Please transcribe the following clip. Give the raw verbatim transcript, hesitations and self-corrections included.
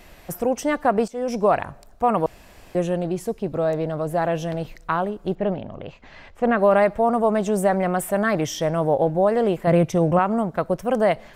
Stručnjaka biće još gora. Ponovo bilježeni visoki brojevi novozaraženih, ali i preminulih. Crna Gora je ponovo među zemljama sa najviše novo oboljelih, a riječ je uglavnom, kako tvrde,